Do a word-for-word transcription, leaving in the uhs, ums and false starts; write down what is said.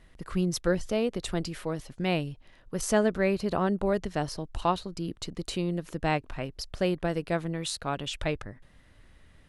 The Queen's birthday, the twenty-fourth of May, was celebrated on board the vessel Pottle Deep to the tune of the bagpipes played by the Governor's Scottish piper.